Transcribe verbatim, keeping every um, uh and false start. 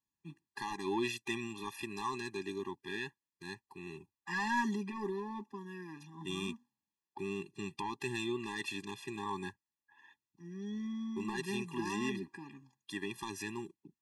Cara, hoje temos a final, né, da Liga Europeia, né, com... Ah, Liga Europa, né? Uhum. E com, com Tottenham e United na final, né? Hum, o United, verdade, inclusive, cara, que vem fazendo